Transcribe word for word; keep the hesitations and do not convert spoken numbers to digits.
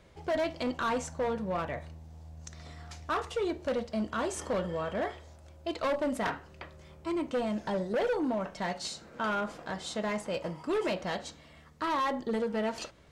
Put it in ice cold water. After you put it in ice cold water, it opens up. And again, a little more touch of, uh, should I say, a gourmet touch, add a little bit of